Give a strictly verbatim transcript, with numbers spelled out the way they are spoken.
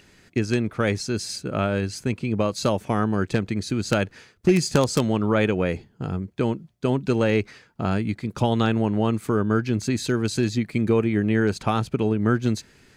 is in crisis, uh, is thinking about self-harm or attempting suicide, please tell someone right away. Um, don't don't delay. Uh, you can call nine one one for emergency services. You can go to your nearest hospital emergency.